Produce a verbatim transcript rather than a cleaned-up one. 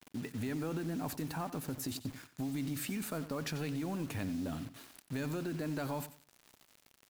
Wer würde denn auf den Tatort verzichten, wo wir die Vielfalt deutscher Regionen kennenlernen? Wer würde denn darauf